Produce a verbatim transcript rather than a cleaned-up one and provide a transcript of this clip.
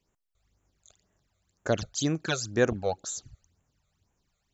картинка sberbox